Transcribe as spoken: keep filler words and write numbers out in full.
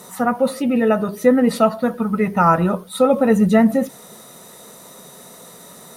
Sarà possibile l'adozione di software proprietario solo per esigenze